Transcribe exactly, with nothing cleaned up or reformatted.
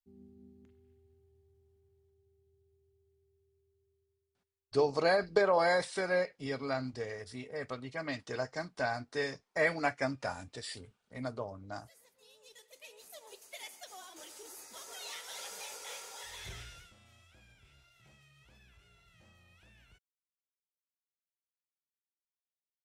Dovrebbero essere irlandesi e praticamente la cantante è una cantante, sì, è una donna.